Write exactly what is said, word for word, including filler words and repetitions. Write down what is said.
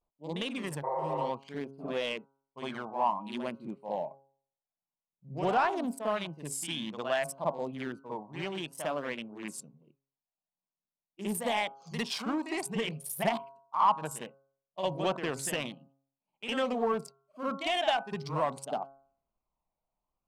well, maybe there's a kernel of truth to it, but you're wrong. You went too far. What I am starting to see the last couple of years, but really accelerating recently, is that the truth is the exact opposite of what they're saying. In other words, forget about the drug stuff.